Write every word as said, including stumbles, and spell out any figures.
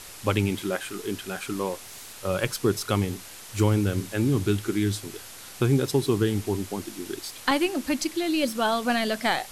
budding international international law uh, experts come in, join them, and you know build careers from there. So I think that's also a very important point that you raised. I think particularly as well when I look at